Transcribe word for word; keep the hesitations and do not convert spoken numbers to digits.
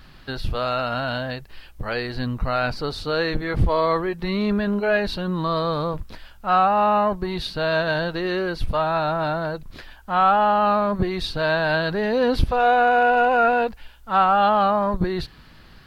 satisfied. Praising Christ the Savior for redeeming grace and love, I'll be satisfied. I'll be satisfied. I'll be